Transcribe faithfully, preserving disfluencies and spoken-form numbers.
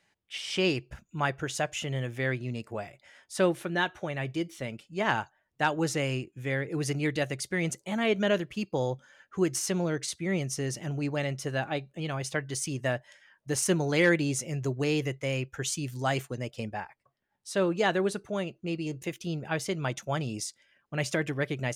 shape my perception in a very unique way. So from that point, I did think, yeah, that was a very, it was a near-death experience. And I had met other people who had similar experiences. And we went into the, I, you know, I started to see the, the similarities in the way that they perceived life when they came back. So yeah, there was a point maybe in fifteen, I was in my twenties when I started to recognize,